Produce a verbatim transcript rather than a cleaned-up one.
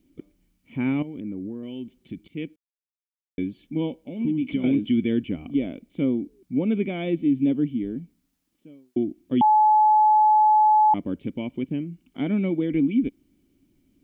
how in the world to tip well, only who because, don't do their job. Yeah, so one of the guys is never here. So are you drop our tip off with him? I don't know where to leave it.